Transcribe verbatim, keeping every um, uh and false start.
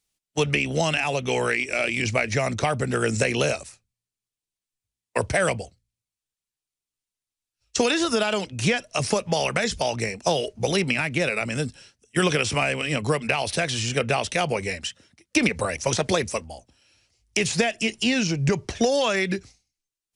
would be one allegory uh, used by John Carpenter in They Live, or parable. So it isn't that I don't get a football or baseball game. Oh, believe me, I get it. I mean, you're looking at somebody who you know, grew up in Dallas, Texas, you just go to Dallas Cowboy games. Give me a break, folks. I played football. It's that it is deployed